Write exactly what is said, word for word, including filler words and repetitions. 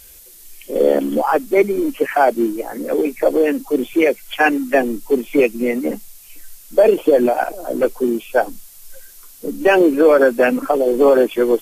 معدلی انتخابی یعنی ئەوەی کە بڵێن کورسیەک چەند دەنگ کورسیەک دێنێ بەرزە لە کوردستان دەنگ زۆرە دەن خەڵک زۆرە چێ بۆ